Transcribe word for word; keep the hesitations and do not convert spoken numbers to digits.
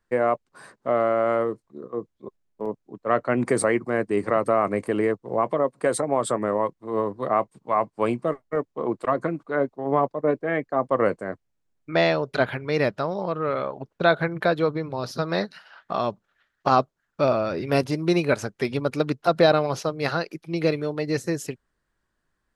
आप अ, उत्तराखंड के साइड में देख रहा था आने के लिए, वहां पर अब कैसा मौसम है? वहाँ- आप आप वहीं पर उत्तराखंड वहां पर रहते हैं, कहाँ पर रहते हैं? मैं उत्तराखंड में ही रहता हूँ। और उत्तराखंड का जो अभी मौसम है, अ, आप इमेजिन भी नहीं कर सकते कि मतलब इतना प्यारा मौसम यहाँ इतनी गर्मियों में। जैसे